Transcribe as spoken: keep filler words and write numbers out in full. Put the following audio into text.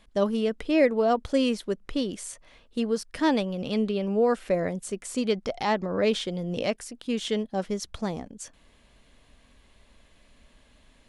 Though he appeared well pleased with peace, he was cunning in Indian warfare and succeeded to admiration in the execution of his plans.